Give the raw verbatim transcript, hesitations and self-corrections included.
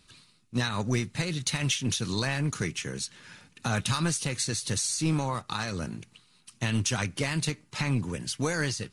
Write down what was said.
Now, we've paid attention to the land creatures. Uh, Thomas takes us to Seymour Island and gigantic penguins. Where is it,